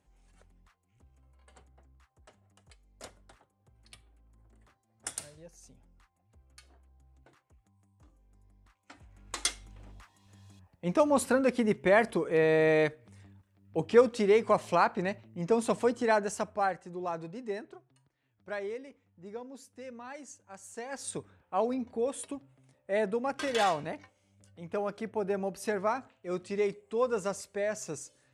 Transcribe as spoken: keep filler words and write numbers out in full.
Aí assim. Então, mostrando aqui de perto é, o que eu tirei com a flap, né? Então, só foi tirada essa parte do lado de dentro, para ele, digamos, ter mais acesso ao encosto é, do material, né? Então, aqui podemos observar, eu tirei todas as peças